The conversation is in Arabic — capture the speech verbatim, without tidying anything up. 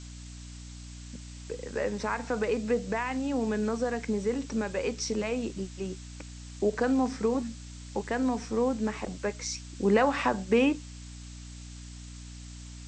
ب- مش عارفة، بقيت بتبعني ومن نظرك نزلت، ما بقيتش لايق ليك. وكان مفروض وكان مفروض ما احبكش، ولو حبيت